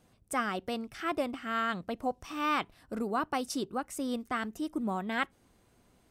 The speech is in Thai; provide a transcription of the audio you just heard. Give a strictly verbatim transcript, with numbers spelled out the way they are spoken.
จ่ายเป็นค่าเดินทางไปพบแพทย์หรือว่าไปฉีดวัคซีนตามที่คุณหมอนัด